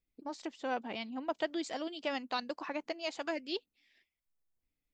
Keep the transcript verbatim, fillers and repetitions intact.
مصر بسببها. يعني هم ابتدوا يسألوني كمان انتوا عندكم حاجات تانية شبه دي؟